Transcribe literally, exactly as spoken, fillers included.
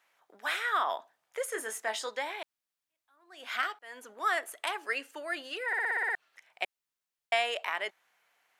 Wow, this is a special day. It only happens once every four years. And they added